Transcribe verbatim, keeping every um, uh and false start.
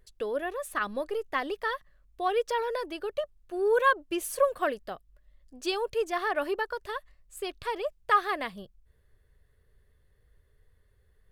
ଷ୍ଟୋରର ସାମଗ୍ରୀ ତାଲିକା ପରିଚାଳନା ଦିଗଟି ପୂରା ବିଶୃଙ୍ଖଳିତ। ଯେଉଁଠି ଯାହା ରହିବା କଥା ସେଠାରେ ତାହା ନାହିଁ।